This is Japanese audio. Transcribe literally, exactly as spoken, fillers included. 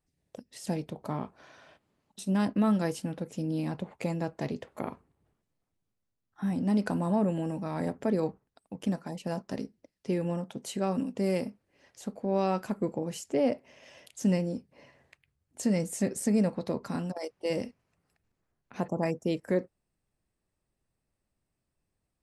したりとか、しな万が一の時に、あと保険だったりとか、はい、何か守るものがやっぱりお大きな会社だったりっていうものと違うので、そこは覚悟をして常に、常につ次のことを考えて働いていく。